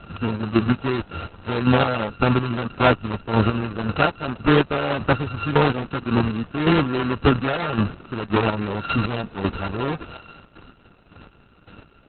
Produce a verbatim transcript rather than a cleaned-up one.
débuté réellement fin deux mille vingt-trois, qui va se en janvier deux mille vingt-quatre. C'est passé sous silence en fait de mobilité. Le, le P E D A, qui va durer environ six ans pour les travaux.